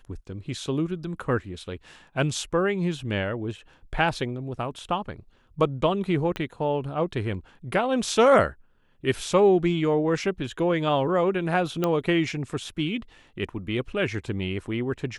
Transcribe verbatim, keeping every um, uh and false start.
with them, he saluted them courteously, and spurring his mare was passing them without stopping. But Don Quixote called out to him, "Gallant sir, if so be your worship is going our road and has no occasion for speed, it would be a pleasure to me if we were to